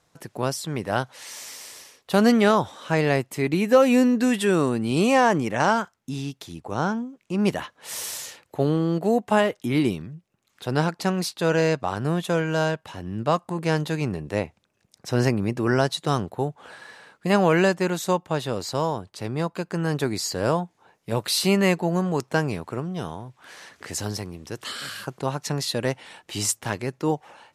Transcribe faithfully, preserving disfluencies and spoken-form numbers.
듣고 왔습니다. 저는요, 하이라이트 리더 윤두준이 아니라 이기광입니다. 공구팔일 님, 저는 학창시절에 만우절날 반 바꾸기 한 적이 있는데 선생님이 놀라지도 않고 그냥 원래대로 수업하셔서 재미없게 끝난 적 있어요. 역시 내공은 못 당해요. 그럼요. 그 선생님도 다 또 학창시절에 비슷하게 또